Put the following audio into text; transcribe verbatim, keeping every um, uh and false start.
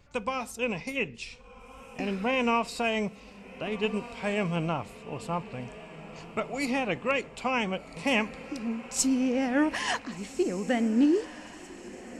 the bus in a hedge and ran off saying they didn't pay him enough or something. But we had a great time at camp. Oh dear, I feel the need